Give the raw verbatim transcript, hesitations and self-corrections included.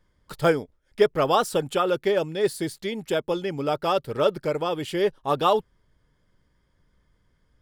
થયું કે પ્રવાસ સંચાલકે અમને સિસ્ટીન ચેપલની મુલાકાત રદ કરવા વિશે અગાઉ